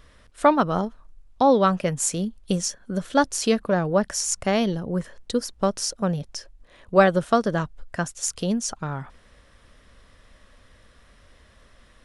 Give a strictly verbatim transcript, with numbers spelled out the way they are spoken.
From above, all one can see is the flat circular wax scale with two spots on it, where the folded-up cast skins are.